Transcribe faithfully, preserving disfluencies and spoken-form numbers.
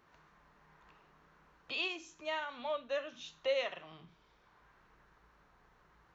песня morgenshtern